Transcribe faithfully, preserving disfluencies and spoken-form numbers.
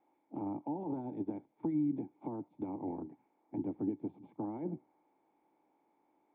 Uh, all of that is at freed hearts dot org. And don't forget to subscribe